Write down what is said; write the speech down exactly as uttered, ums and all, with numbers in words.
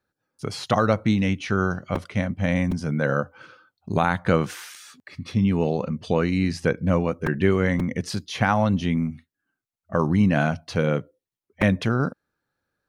the startup-y nature of campaigns and their lack of continual employees that know what they're doing. It's a challenging arena to enter.